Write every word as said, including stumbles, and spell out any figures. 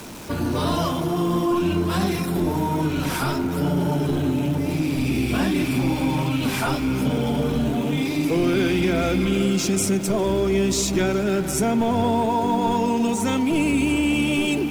همیشه ستایشگرت زمان و زمین